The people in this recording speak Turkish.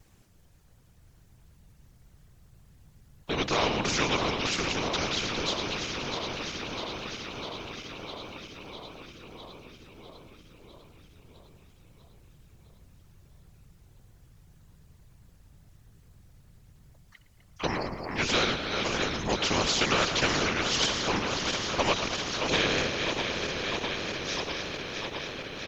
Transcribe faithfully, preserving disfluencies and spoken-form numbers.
Daha vurucu olur, vurucu olur, tercih olur. Tamam, güzel, güzel. Motivasyonu erken veriyoruz. Tamam. Ama ee,